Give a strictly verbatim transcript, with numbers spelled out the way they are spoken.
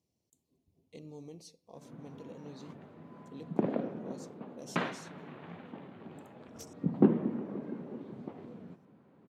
In moments of mental energy, Philip was restless.